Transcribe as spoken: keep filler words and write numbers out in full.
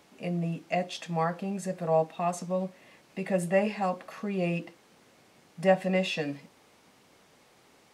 in the etched markings if at all possible, because they help create definition